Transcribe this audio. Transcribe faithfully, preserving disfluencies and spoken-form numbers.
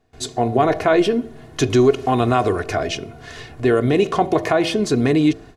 on one occasion to do it on another occasion. There are many complications and many